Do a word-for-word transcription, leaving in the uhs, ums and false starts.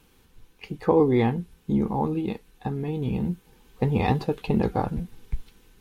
Krikorian knew only Armenian when he entered kindergarten.